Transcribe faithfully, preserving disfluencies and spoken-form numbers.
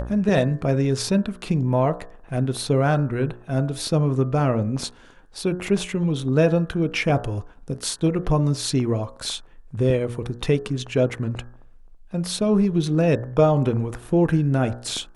And then, by the assent of King Mark, and of Sir Andred, and of some of the barons, Sir Tristram was led unto a chapel that stood upon the sea rocks, there for to take his judgment. And so he was led bounden with forty knights,